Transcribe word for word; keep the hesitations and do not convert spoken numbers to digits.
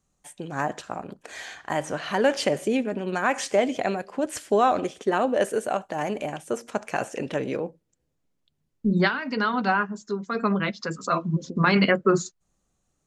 Mal trauen. Also, hallo Jessie, wenn du magst, stell dich einmal kurz vor und ich glaube, es ist auch dein erstes Podcast-Interview. Ja, genau, da hast du vollkommen recht. Das ist auch mein erstes